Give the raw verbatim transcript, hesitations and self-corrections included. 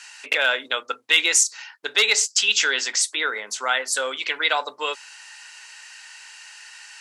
Uh, you know, the biggest, the biggest teacher is experience, right? So you can read all the books.